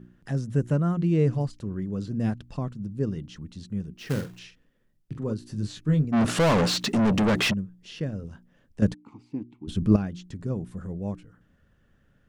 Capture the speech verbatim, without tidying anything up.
As the Thénardier hostelry was in that part of the village which is near the church, it was to the spring in the forest in the direction of Chelles that Cosette was obliged to go for her water.